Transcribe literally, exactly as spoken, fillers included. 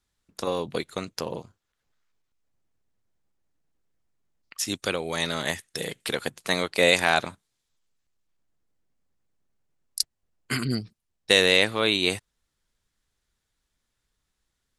Todo, voy con todo. Sí, pero bueno, este, creo que te tengo que dejar. Te dejo y